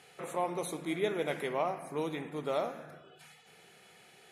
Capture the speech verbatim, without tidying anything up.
from the superior vena cava flows into the